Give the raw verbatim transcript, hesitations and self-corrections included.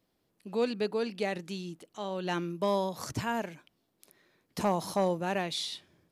گل به گل گردید عالم باختر تا خاورش